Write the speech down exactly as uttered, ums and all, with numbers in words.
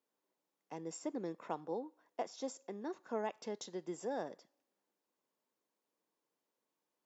And the cinnamon crumble adds just enough character to the dessert.